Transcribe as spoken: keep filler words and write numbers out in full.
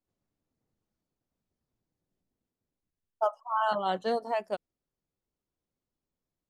太了，真的太可